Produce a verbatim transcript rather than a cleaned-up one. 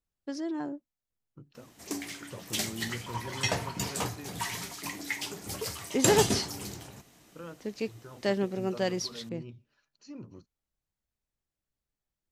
fazer nada. Então, só quando eu ia fazer uma coisa. Exato. Pronto. Tu que então, estás-me a perguntar isso porquê? Sim,